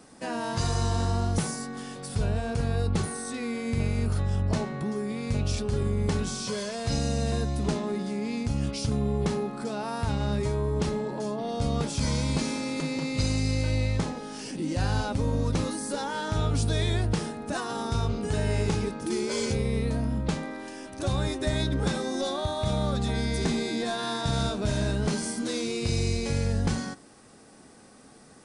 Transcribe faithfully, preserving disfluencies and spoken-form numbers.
Серед усіх облич лише твої шукаю очі. Я буду завжди там, де і ти. Той день мелодія весни.